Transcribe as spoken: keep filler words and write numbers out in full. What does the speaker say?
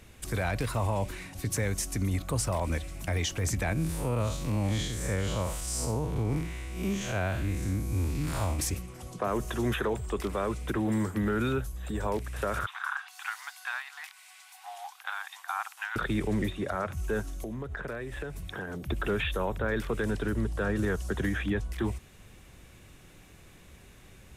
der Erde kann haben, erzählt der Mirko Sahner. Er ist Präsident. Weltraumschrott oder Weltraummüll sind hauptsächlich Trümmerteile, die in Erdnähe um unsere Erde herumkreisen. Ähm, der grösste Anteil von diesen Trümmerteilen, etwa drei Viertel,